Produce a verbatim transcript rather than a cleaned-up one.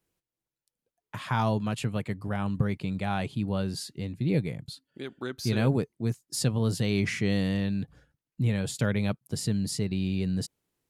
how much of like a groundbreaking guy he was in video games. It rips you it. know, with, with Civilization, you know, starting up the Sim City and the